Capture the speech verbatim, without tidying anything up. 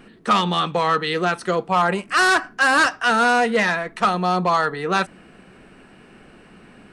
Come on, Barbie, let's go party. Ah, ah, ah, yeah. Come on, Barbie, let's...